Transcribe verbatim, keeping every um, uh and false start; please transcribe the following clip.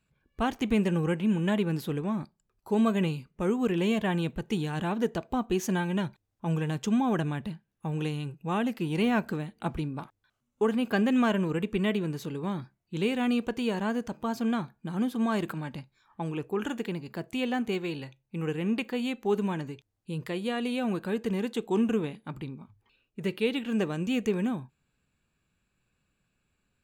பார்த்திபேந்திரன் உரடி முன்னாடி வந்து சொல்லுவான், கோமகனே, பழுவூர் இளையராணியை பற்றி யாராவது தப்பாக பேசுனாங்கன்னா அவங்கள நான் சும்மா விட மாட்டேன், அவங்கள என் வாளுக்கு இரையாக்குவேன் அப்படின்பா. உடனே கந்தன்மாறன் உரடி பின்னாடி வந்து சொல்லுவான், இளையராணியை பற்றி யாராவது தப்பாக சொன்னால் நானும் சும்மா இருக்க மாட்டேன், அவங்கள கொல்றதுக்கு எனக்கு கத்தியெல்லாம் தேவையில்லை, என்னோட ரெண்டு கையே போதுமானது, என் கையாலேயே அவங்க கழுத்தை நெரிச்சு கொன்றுவேன் அப்படின்பா. இதை கேட்டுக்கிட்டு இருந்த வந்தியத்தேவனோ,